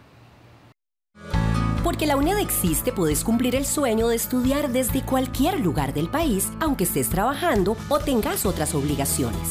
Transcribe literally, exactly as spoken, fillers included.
Porque la UNED existe, puedes cumplir el sueño de estudiar desde cualquier lugar del país, aunque estés trabajando o tengas otras obligaciones.